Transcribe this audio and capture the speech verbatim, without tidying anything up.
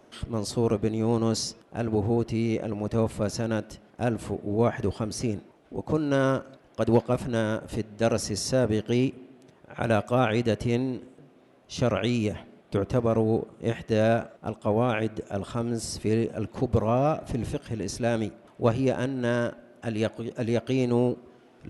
منصور بن يونس البهوتي المتوفى سنة ألف وواحد وخمسين. وكنا قد وقفنا في الدرس السابق على قاعدة شرعية تعتبر إحدى القواعد الخمس في الكبرى في الفقه الإسلامي، وهي أن اليقين